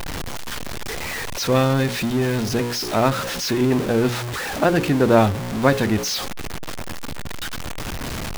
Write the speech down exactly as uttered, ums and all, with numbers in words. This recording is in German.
zwei, vier, sechs, acht, zehn, elf. Alle Kinder da. Weiter geht's.